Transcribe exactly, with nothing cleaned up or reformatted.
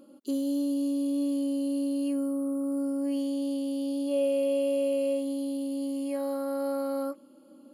いういえいよ